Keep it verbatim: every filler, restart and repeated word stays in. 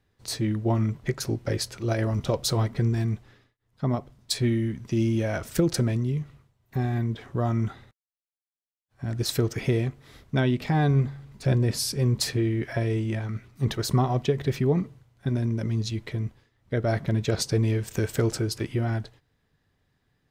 to one pixel based layer on top. So I can then come up to the uh, filter menu and run uh, this filter here. Now you can turn this into a um, into a smart object if you want, and then that means you can go back and adjust any of the filters that you add.